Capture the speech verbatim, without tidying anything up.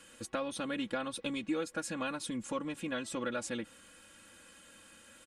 Estados americanos emitió esta semana su informe final sobre las elecciones.